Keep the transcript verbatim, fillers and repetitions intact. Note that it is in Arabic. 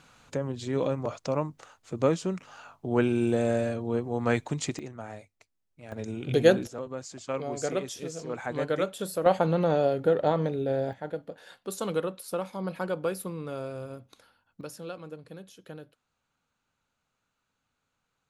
تعمل جي يو اي محترم في بايثون، وال... و- وما يكونش تقيل معاك. يعني ال... ال- بجد سواء بقى السي شارب ما والسي اس جربتش اس ما والحاجات دي. جربتش الصراحة ان انا جر... اعمل آه، حاجة ب... بص انا جربت الصراحة اعمل حاجة ببايثون، آه، بس لا ما دام كانتش كانت